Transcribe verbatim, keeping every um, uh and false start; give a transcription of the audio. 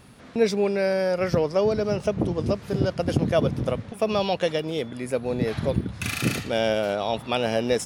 نجموا نرجعوا الضوء ولا ما نثبتوا بالضبط قداش من كابل تضرب. فما مونك غانيي باللي زابوني كونت معناها الناس